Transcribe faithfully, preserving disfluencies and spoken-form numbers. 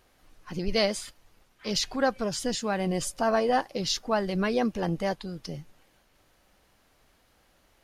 Adibidez, eskura prozesuaren eztabaida eskualde mailan planteatu dute.